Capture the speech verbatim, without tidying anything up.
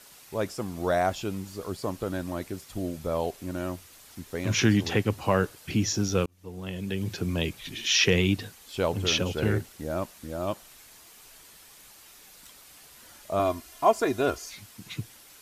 like some rations or something in like his tool belt, you know. Some fancy I'm sure you take apart pieces of the landing to make shade, shelter, and shelter. And shade. Yep, yep. Um, I'll say this: